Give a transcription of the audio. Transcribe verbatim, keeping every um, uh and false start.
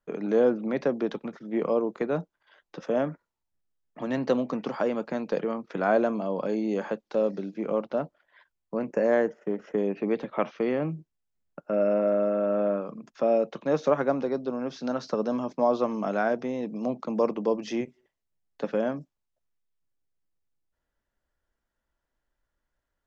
اللي هي الميتا بتقنية الفي ار وكده، انت فاهم. وان انت ممكن تروح اي مكان تقريبا في العالم او اي حتة بالفي ار ده، وانت قاعد في في في بيتك حرفيا. آه فالتقنية الصراحة جامدة جدا، ونفسي ان انا استخدمها في معظم العابي، ممكن برضو بابجي، انت فاهم.